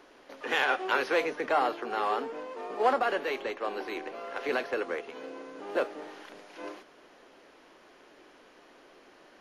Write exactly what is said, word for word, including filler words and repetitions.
Yeah, I'm smoking cigars from now on. What about a date later on this evening? I feel like celebrating. Look,